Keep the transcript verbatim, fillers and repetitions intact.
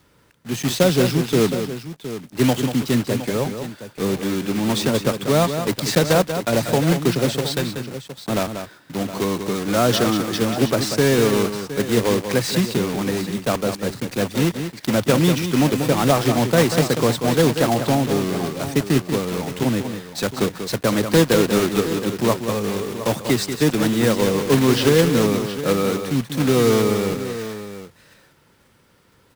Dessus ça, j'ajoute euh, des morceaux qui me tiennent à cœur, euh, de, de mon ancien répertoire, et qui s'adaptent à la formule que j'aurai sur scène. Voilà. Donc euh, là, j'ai un, j'ai un groupe assez, euh, on va dire, euh, classique. On est guitare, basse, batterie, clavier, ce qui m'a permis justement de faire un large éventail, et ça, ça correspondait aux quarante ans de, à fêter, quoi, en tournée. C'est-à-dire que ça permettait de, de, de, de pouvoir euh, orchestrer de manière euh, homogène euh, tout, tout le...